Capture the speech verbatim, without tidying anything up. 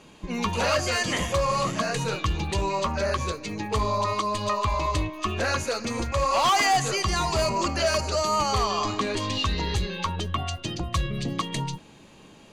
Eze n'ugbo, eze n'ugbo, eze n'ugbo, eze n'ugbo. Onye si na wee bute ego.